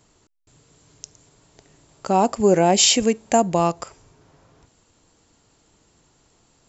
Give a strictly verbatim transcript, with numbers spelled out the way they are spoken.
как выращивать табак